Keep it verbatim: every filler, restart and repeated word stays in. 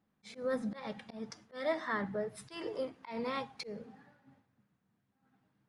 She was back at Pearl Harbor, still inactive.